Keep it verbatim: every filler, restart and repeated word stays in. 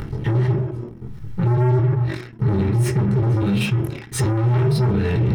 Evet, sıkıntımız var. Sen ne yapıyorsun böyle?